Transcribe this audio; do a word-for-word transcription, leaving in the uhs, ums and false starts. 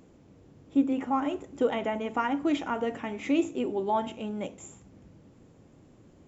he declined to identify which other countries it would launch in next